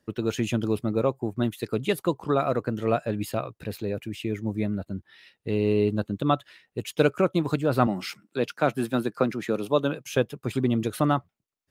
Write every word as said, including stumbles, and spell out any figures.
lutego sześćdziesiątego ósmego roku w Memphis jako dziecko króla rock'n'rolla Elvisa Presleya. Oczywiście już mówiłem na ten, na ten temat. Czterokrotnie wychodziła za mąż, lecz każdy związek kończył się rozwodem. Przed poślubieniem Jacksona